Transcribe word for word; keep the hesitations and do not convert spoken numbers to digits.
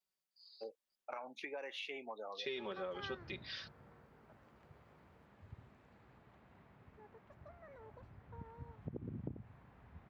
Round ফিগারে সেই মজা হবে, সেই মজা হবে সত্যি।